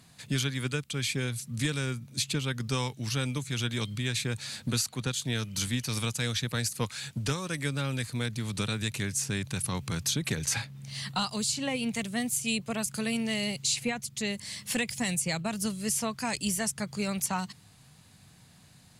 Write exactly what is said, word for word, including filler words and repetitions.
Jeżeli wydepcze się wiele ścieżek do urzędów, jeżeli odbija się bezskutecznie od drzwi, to zwracają się państwo do regionalnych mediów, do Radia Kielce i T V P trzy Kielce. A o sile interwencji po raz kolejny świadczy frekwencja, bardzo wysoka i zaskakująca